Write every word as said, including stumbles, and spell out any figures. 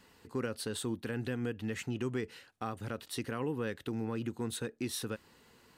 Dekorace jsou trendem dnešní doby a v Hradci Králové k tomu mají dokonce i své